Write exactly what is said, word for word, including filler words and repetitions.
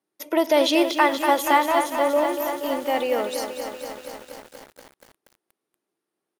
És protegit en façanes, volums i interiors.